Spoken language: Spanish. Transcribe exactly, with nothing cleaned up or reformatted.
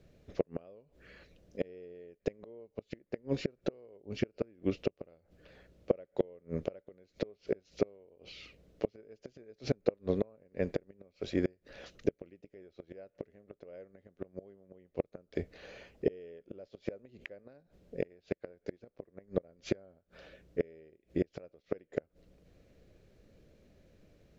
informado. Eh, tengo, pues, tengo un cierto, un cierto disgusto para, para con, para con estos, estos, pues, este, estos entornos, ¿no? En, en términos así de, de política y de sociedad. Por ejemplo, te voy a dar un ejemplo muy, muy importante. Eh, la sociedad mexicana eh, se caracteriza por una ignorancia eh, estratosférica.